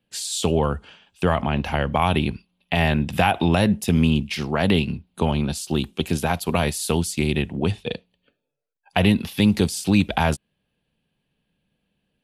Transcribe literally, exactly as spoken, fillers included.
sore throughout my entire body. And that led to me dreading going to sleep because that's what I associated with it. I didn't think of sleep as